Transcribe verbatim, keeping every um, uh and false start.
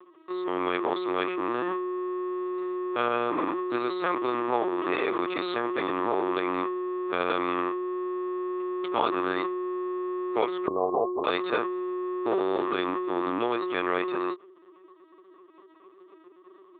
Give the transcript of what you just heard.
Only oscillation. Um, there's a sample and mold here, which is sampling and molding, um, either the cross-canal oscillator or the, or the noise generators.